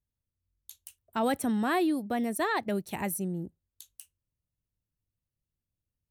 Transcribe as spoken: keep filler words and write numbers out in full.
A watan Mayu bana za a ɗauki azumi.